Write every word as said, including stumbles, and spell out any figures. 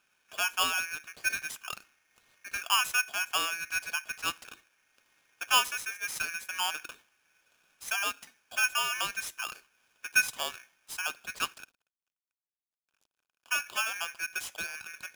provided to the display. It is also provided to the projector. The process is the same as the monitor. Select profile mode display. It is called select projector. Profile mode display.